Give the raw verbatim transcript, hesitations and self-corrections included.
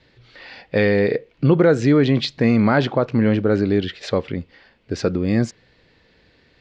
É, no Brasil, a gente tem mais de quatro milhões de brasileiros que sofrem dessa doença.